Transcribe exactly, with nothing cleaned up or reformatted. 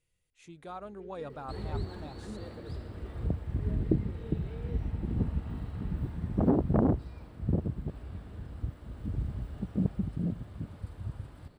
She got underway about half past six.